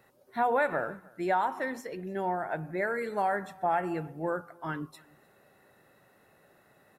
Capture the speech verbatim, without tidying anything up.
However, the authors ignore a very large body of work on